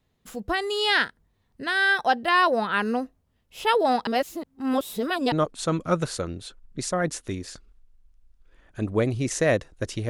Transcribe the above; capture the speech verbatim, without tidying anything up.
Fupani a na oda won ano hwe won amesi musumanya. Not some other sons besides these. And when he said that he